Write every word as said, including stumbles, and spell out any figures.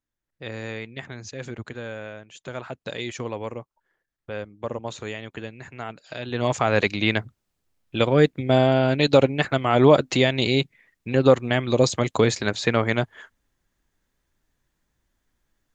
آه، ان احنا نسافر وكده، نشتغل حتى اي شغله بره، بره مصر يعني وكده، ان احنا على الاقل نقف على رجلينا لغايه ما نقدر ان احنا مع الوقت يعني ايه، نقدر نعمل راس مال كويس لنفسنا وهنا.